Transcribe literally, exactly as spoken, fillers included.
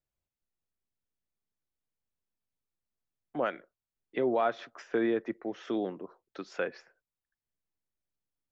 Mano, eu acho que seria tipo o segundo, que tu disseste.